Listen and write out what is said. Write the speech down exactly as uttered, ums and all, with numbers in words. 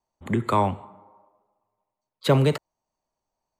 đứa con. Trong cái